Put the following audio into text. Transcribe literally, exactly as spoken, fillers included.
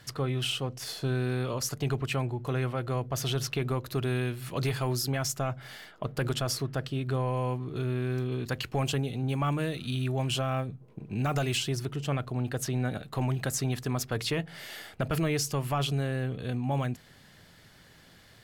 Już od y, ostatniego pociągu kolejowego pasażerskiego, który odjechał z miasta, od tego czasu takiego, y, takich połączeń nie, nie mamy i Łomża nadal jeszcze jest wykluczona komunikacyjnie, komunikacyjnie w tym aspekcie. Na pewno jest to ważny y, moment.